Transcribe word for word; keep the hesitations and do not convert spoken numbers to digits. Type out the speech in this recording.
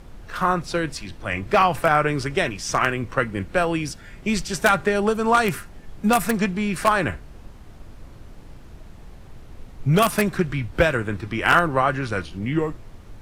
concerts, he's playing golf outings, again, he's signing pregnant bellies, he's just out there living life. Nothing could be finer. Nothing could be better than to be Aaron Rodgers as New York